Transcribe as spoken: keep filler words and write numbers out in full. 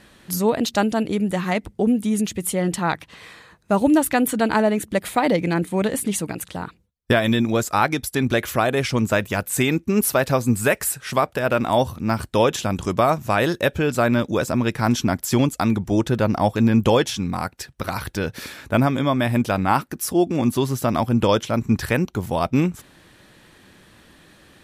So entstand dann eben der Hype um diesen speziellen Tag. Warum das Ganze dann allerdings Black Friday genannt wurde, ist nicht so ganz klar. Ja, in den U S A gibt's den Black Friday schon seit Jahrzehnten. zweitausendsechs schwappte er dann auch nach Deutschland rüber, weil Apple seine U S-amerikanischen Aktionsangebote dann auch in den deutschen Markt brachte. Dann haben immer mehr Händler nachgezogen und so ist es dann auch in Deutschland ein Trend geworden.